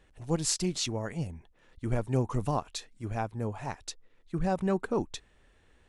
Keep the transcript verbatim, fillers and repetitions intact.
And what estates you are in? You have no cravat, you have no hat, you have no coat.